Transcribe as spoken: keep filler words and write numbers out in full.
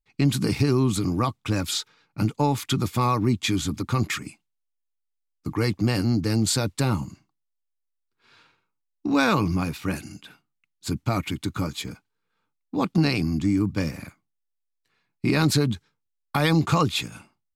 into the hills and rock clefts and off to the far reaches of the country. The great men then sat down. "Well, my friend," said Patrick de Culcher, "what name do you bear?" He answered, "I am Culcher,